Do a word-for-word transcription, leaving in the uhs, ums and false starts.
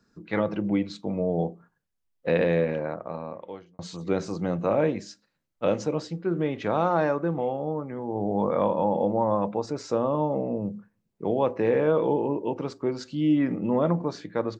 que eram atribuídos como é, a, hoje nossas doenças mentais, antes eram simplesmente, ah, é o demônio, é uma possessão, ou até outras coisas que não eram classificadas